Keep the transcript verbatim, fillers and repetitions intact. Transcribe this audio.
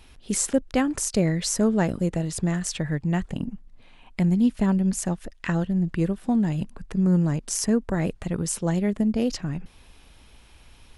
He slipped downstairs so lightly that his master heard nothing, and then he found himself out in the beautiful night with the moonlight so bright that it was lighter than daytime.